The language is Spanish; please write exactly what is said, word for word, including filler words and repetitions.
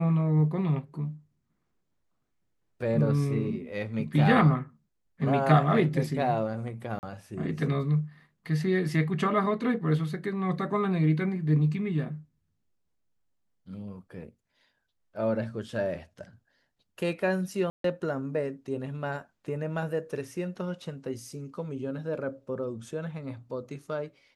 No, no lo conozco. Pero sí, Mm, es mi cama. pijama. En mi No, cama, es ¿viste? mi Sí. cama, es mi cama, sí, Ahí te sí. no, no- que sí, sí he escuchado las otras y por eso sé que no está con la negrita ni- de Nicki Minaj. Ok. Ahora escucha esta. ¿Qué canción de Plan B tienes más, tiene más de trescientos ochenta y cinco millones de reproducciones en Spotify